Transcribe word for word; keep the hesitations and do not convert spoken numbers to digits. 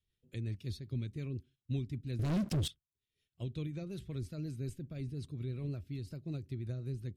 en el que se cometieron múltiples delitos. Autoridades forestales de este país descubrieron la fiesta con actividades de